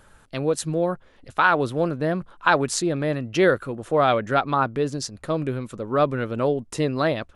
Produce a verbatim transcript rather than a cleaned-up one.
And what's more, if I was one of them, I would see a man in Jericho before I would drop my business and come to him for the rubbing of an old tin lamp.